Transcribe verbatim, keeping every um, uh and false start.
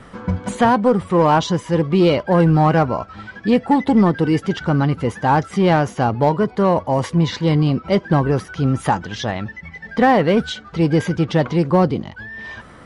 Sabor fruaša Srbije Oj Moravo je kulturno-turistička manifestacija sa bogato osmišljenim etnografskim sadržajem. Traje već trideset četiri godine.